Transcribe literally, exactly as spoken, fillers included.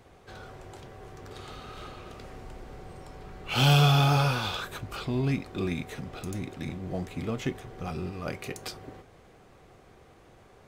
Completely, completely wonky logic, but I like it.